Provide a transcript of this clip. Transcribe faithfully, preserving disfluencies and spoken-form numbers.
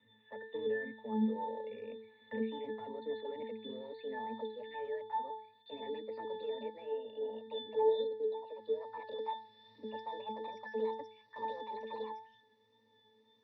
facturan, cuando eh, reciben pagos no solo en efectivo, sino en cualquier medio de pago, generalmente son cumplidores de, eh, de, de la ley y en ese sentido van a tributar, responden a controles costos diversos como tributan los asalariados.